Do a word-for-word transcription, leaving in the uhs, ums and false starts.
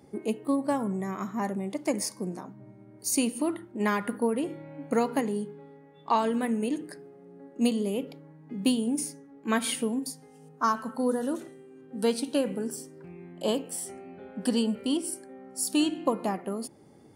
ఎక్కువగా ఉన్న ఆహారం ఏంటో తెలుసుకుందాం. సీ ఫుడ్, నాటుకోడి, broccoli, almond milk, millet, beans, mushrooms, ఆకుకూరలు, vegetables, eggs, green peas, sweet potatoes,